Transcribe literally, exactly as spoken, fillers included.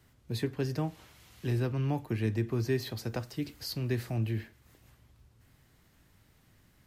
Monsieur le président, les amendements que j'ai déposés sur cet article sont défendus.